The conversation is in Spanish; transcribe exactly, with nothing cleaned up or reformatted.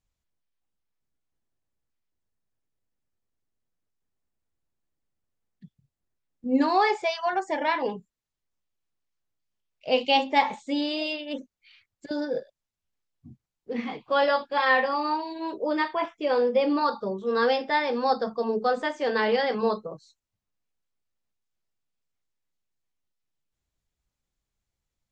No, ese Ivo lo cerraron. El que está, sí, tú- colocaron una cuestión de motos, una venta de motos, como un concesionario de motos.